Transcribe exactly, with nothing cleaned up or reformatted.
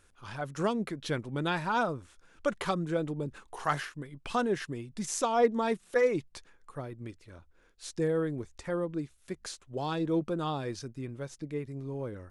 I have drunk, gentlemen, I have. But come, gentlemen, crush me, punish me, decide my fate, cried Mitya, staring with terribly fixed, wide-open eyes at the investigating lawyer.